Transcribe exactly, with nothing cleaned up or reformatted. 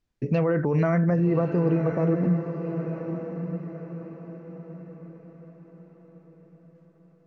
इतने बड़े टूर्नामेंट में ये बातें हो रही हैं, बता रहे हो तुम।